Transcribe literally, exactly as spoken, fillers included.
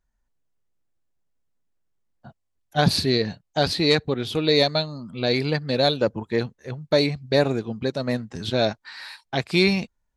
Así es, así es, por eso le llaman la Isla Esmeralda, porque es, es un país verde completamente. O sea, aquí.